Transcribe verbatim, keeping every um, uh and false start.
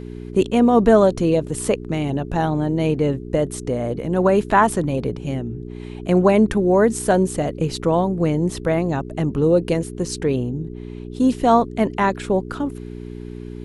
The immobility of the sick man upon the native bedstead in a way fascinated him, and when towards sunset a strong wind sprang up and blew against the stream, he felt an actual comfort.